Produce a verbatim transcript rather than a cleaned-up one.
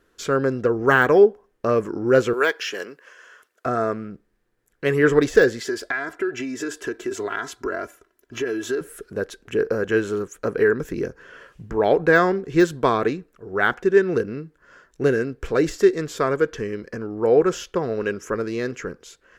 sermon, The Rattle of Resurrection. Um, and here's what he says. He says, after Jesus took his last breath, Joseph, that's uh, Joseph of Arimathea, brought down his body, wrapped it in linen, linen, placed it inside of a tomb, and rolled a stone in front of the entrance.